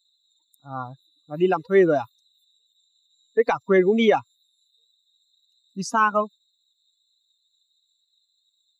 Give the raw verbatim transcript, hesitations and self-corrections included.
À, là đi làm thuê rồi à? Với cả Quyền cũng đi à? Đi xa không?